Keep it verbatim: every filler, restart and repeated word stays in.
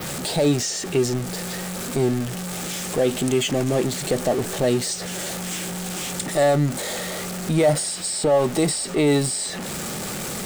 case isn't in great condition. I might need to get that replaced. Um, yes, so this is